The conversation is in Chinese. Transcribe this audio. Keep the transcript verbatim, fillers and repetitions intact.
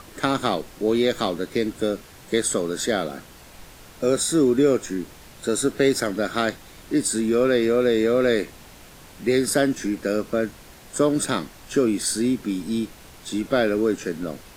他好我也好的天歌给守了下来。而四五六局则是非常的嗨，一直游垒游垒游垒，连三局得分，中场就以十一比一击败了味全龙。